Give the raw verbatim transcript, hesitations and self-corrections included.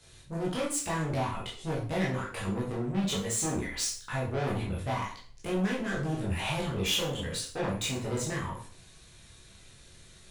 When he gets found out, he had better not come within reach of the seniors. I warn him of that. They might not leave him a head on his shoulders or a tooth in his mouth.